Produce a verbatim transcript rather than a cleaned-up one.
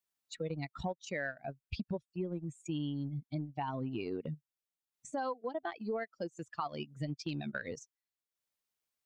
perpetuating a culture of people feeling seen and valued. So what about your closest colleagues and team members?